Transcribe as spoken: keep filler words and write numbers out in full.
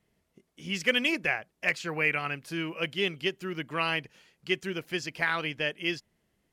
he's going to need that extra weight on him to, again, get through the grind, get through the physicality that is